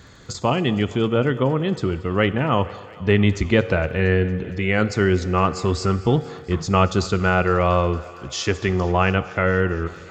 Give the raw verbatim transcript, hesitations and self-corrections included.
It's fine and you'll feel better going into it. But right now, they need to get that. And the answer is not so simple. It's not just a matter of shifting the lineup card or